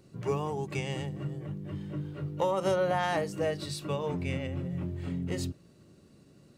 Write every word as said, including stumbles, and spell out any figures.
broken, all the lies that you've spoken is